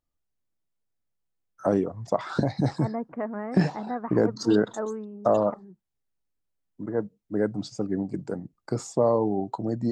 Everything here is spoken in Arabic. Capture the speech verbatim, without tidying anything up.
ايوه صح. انا كمان انا بجد. بحبه قوي. اه بجد بجد مسلسل جميل جدا، قصة وكوميديا